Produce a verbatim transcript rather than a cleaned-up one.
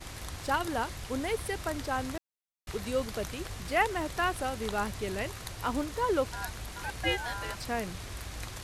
चावला उन्नैस सए पञ्चानबे मे उद्योगपति जय मेहतासँ विवाह कयलनि आ हुनका लोकनिक छनि।